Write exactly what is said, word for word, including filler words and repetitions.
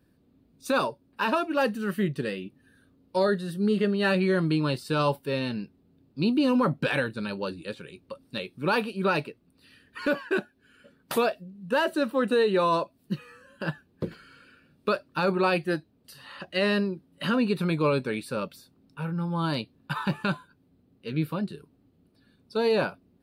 So, I hope you liked this review today. Or just me coming out here and being myself and me being a little more better than I was yesterday. But hey, if you like it, you like it. But that's it for today, y'all. But I would like to, and help me get to my goal of thirty subs. I don't know why. It'd be fun to. So yeah.